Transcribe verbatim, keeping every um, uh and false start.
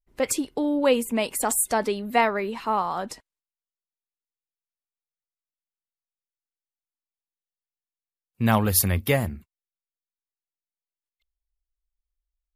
but he always makes us study very hard. Now listen again.